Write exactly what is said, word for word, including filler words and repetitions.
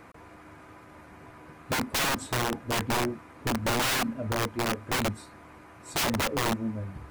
"He thought so, that you could go on about your dreams," said the old woman.